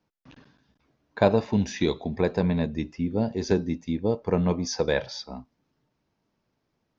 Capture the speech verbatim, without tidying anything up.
Cada funció completament additiva és additiva però no viceversa.